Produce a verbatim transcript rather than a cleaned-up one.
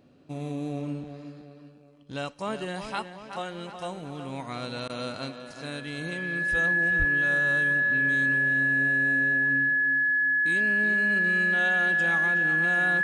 لقد حق القول على أكثرهم فهم لا يؤمنون. إنا جعلنا